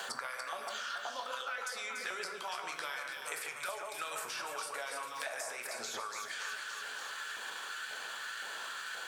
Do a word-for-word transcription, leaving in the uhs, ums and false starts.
What's going on? I'm not gonna lie to you, there is a part of me going, if you don't know for sure what's going on, better safe than sorry.